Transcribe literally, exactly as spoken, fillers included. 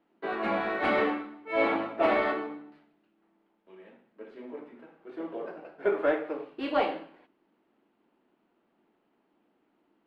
Muy bien, versión cortita, versión corta. Perfecto. Y bueno,